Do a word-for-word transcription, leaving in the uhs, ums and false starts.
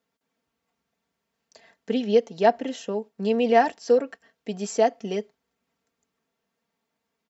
привет я пришел не миллиард сорок пятьдесят лет